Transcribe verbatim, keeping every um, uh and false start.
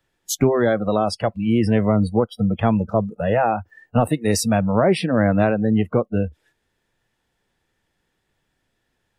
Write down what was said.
story over the last couple of years, and everyone's watched them become the club that they are. And I think there's some admiration around that. And then you've got the